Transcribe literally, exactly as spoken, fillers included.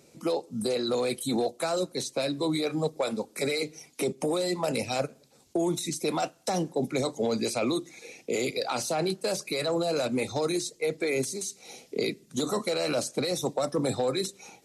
de lo equivocado que está el gobierno cuando cree que puede manejar un sistema tan complejo como el de salud. Eh, a Sanitas, que era una de las mejores E P S, eh, yo creo que era de las tres o cuatro mejores,